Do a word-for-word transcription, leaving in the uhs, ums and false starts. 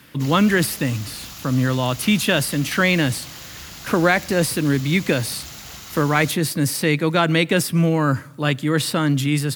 wondrous things from your law. Teach us and train us, correct us and rebuke us for righteousness' sake. Oh God, make us more like your Son, Jesus